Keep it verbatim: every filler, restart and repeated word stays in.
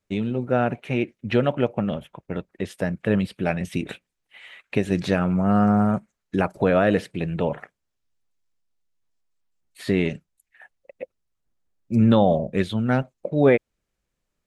Hay un lugar que yo no lo conozco, pero está entre mis planes ir, que se llama la Cueva del Esplendor. Sí, no, es una cueva